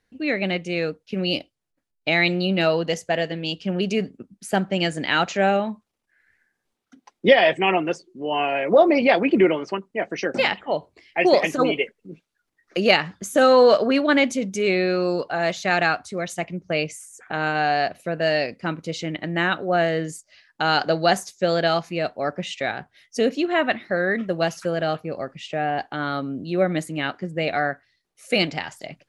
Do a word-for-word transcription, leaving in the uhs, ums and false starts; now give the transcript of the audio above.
we were going to do, can we, Aaron, you know this better than me. Can we do something as an outro? Yeah, if not on this one. Well, maybe, yeah, we can do it on this one. Yeah, for sure. Yeah, cool. I cool. just, I just so, need it. Yeah. So we wanted to do a shout out to our second place uh, for the competition. And that was uh, the West Philadelphia Orchestra. So if you haven't heard the West Philadelphia Orchestra, um, you are missing out because they are fantastic.